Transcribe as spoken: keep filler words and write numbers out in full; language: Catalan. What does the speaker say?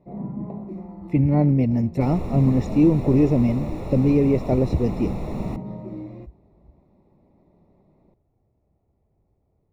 Finalment entrà al monestir on, curiosament, també hi havia estat la seva tia.